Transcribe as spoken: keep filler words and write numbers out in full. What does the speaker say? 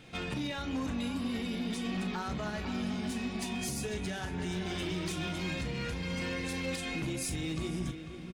yang murni, abadi, sejati. Di sini